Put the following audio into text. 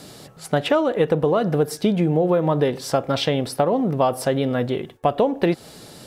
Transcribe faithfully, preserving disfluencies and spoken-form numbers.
Сначала это была двадцатидюймовая модель с соотношением сторон двадцать один на девять, потом тридцать